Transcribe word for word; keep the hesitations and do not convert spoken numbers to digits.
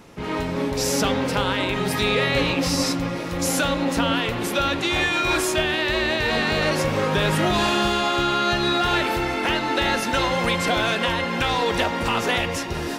Sometimes the ace, sometimes the deuces. There's one life and there's no return and no deposit.